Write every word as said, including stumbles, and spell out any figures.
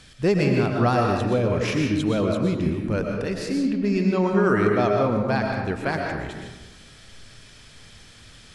They may not ride as well or shoot as well as we do, but they seem to be in no hurry about going back to their factories.